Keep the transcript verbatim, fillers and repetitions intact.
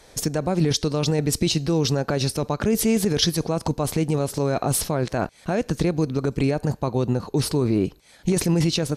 Добавили, что должны обеспечить должное качество покрытия и завершить укладку последнего слоя асфальта, а это требует благоприятных погодных условий. Если мы сейчас